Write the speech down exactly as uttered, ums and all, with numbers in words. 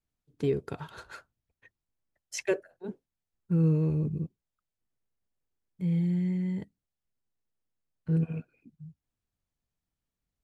っていうか、仕方が。うん。ねえ。うん。